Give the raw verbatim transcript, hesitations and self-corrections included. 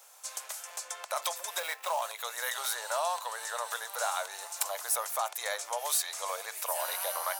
Tanto mood elettronico, direi così, no? Come dicono quelli bravi. Eh, questo infatti è il nuovo singolo, Elettronica, non a